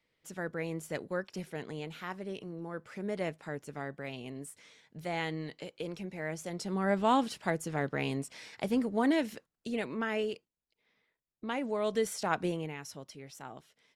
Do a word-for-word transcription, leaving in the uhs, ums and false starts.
of our brains that work differently and having more primitive parts of our brains than in comparison to more evolved parts of our brains. I think one of, you know, my, my world is stop being an asshole to yourself.